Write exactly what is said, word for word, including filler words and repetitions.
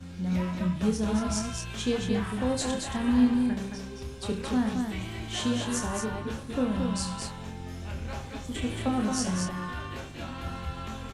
Now in his eyes, she had been forced to family and friends to plan. She had sided with Florence, which her father said.